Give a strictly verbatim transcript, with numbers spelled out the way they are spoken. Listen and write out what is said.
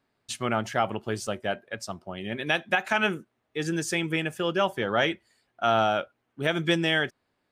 Schmoedown travel to places like that at some point. And, and that, that kind of is in the same vein of Philadelphia, right? Uh, we haven't been there. It's